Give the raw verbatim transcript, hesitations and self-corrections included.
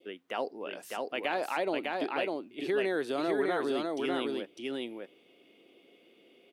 They dealt with. They dealt like with. I, I don't. Like I, I don't. Here like, in Arizona, here we're in not Arizona, really we're not really dealing with